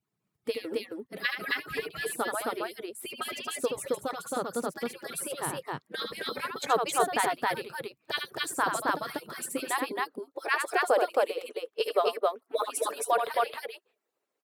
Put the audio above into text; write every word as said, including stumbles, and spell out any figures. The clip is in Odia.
ତେଣୁ ରାୟଗଡ଼ା ଫେରିବା ସମୟରେ ଶିବାଜୀ ଷୋଳଶହ ସତସ୍ତରୀ ମସିହା ନଭେମ୍ବର ଛବିଶ ତାରିଖରେ ତାଙ୍କ ସାମନ୍ତ ସେନାକୁ ପରାସ୍ତ କରିଥିଲେ ଏବଂ ମହୀଶୂର ପଠାରେ